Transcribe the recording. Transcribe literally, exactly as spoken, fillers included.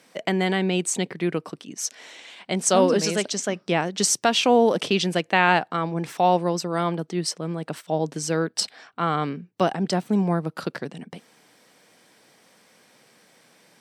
And then I made snickerdoodle cookies. And so Sounds it was amazing. just like, just like, yeah, just special occasions like that. Um, when fall rolls around, I'll do some like a fall dessert. Um, but I'm definitely more of a cooker than a baker.